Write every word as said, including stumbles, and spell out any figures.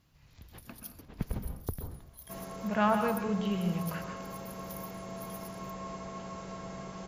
бравый будильник.